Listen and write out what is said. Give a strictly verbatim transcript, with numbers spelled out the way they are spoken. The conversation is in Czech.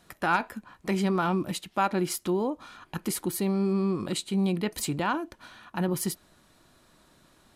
tak, takže mám ještě pár listů a ty zkusím ještě někde přidat, anebo si